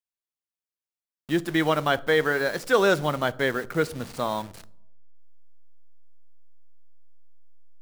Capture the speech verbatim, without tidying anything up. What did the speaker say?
Used to be one of my favorite, it still is one of my favorite Christmas songs.